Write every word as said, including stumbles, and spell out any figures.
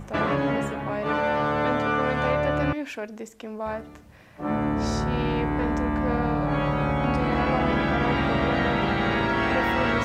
mi se pare, pentru că mentalitatea nu e ușor de schimbat și pentru că, în general, oamenii care au probleme refuză